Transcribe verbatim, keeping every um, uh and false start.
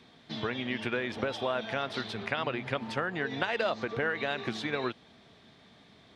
Bringing you today's best live concerts and comedy. Come turn your night up at Paragon Casino.